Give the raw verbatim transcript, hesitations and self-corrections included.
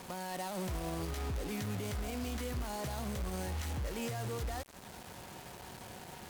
mad out. Tell you they make me they mad out. Tell you I go that